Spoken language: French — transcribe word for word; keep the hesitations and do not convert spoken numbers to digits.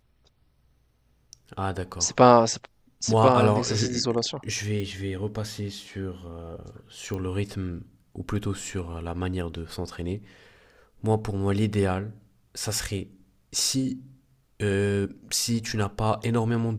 Ah, C'est d'accord. pas, un- c'est c'est Moi, pas un alors, je, exercice d'isolation. je vais, je vais repasser sur, euh, sur le rythme, ou plutôt sur la manière de s'entraîner. Moi, pour moi, l'idéal, ça serait si, euh, si tu n'as pas énormément